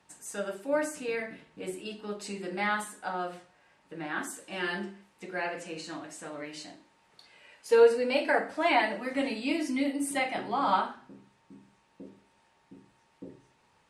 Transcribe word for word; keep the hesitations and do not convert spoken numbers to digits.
So the force here is equal to the mass of the mass and the gravitational acceleration. So as we make our plan, we're going to use Newton's second law